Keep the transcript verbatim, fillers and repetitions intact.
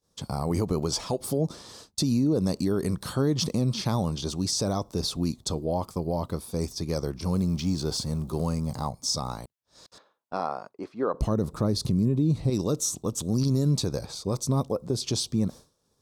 Uh, we hope it was helpful to you and that you're encouraged and challenged as we set out this week to walk the walk of faith together, joining Jesus in going outside. Uh, if you're a part of Christ community, hey, let's let's lean into this. Let's not let this just be an